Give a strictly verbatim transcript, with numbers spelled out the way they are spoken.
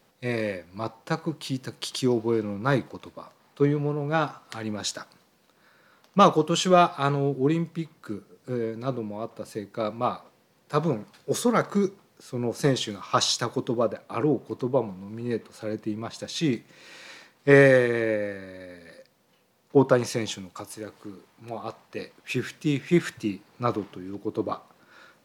えー、全く聞いた聞き覚えのない言葉というものがありました。まあ今年はあのオリンピック、えー、などもあったせいか、まあ多分おそらくその選手が発した言葉であろう言葉もノミネートされていましたし、えー、大谷選手の活躍もあってフィフティフィフティなどという言葉、